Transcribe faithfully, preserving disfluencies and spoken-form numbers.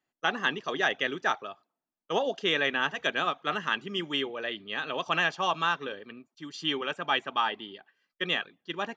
ร้านอาหารที่เขาใหญ่แกรู้จักเหรอ? เราว่าโอเคเลยนะ ถ้าเกิดว่าแบบร้านอาหารที่มีวิว อะไรอย่างเงี้ย เราว่าเขาน่าจะชอบมากเลย มันชิล ๆ แล้วสบาย ๆ ดีอะ ก็เนี่ยคิดว่าถ้า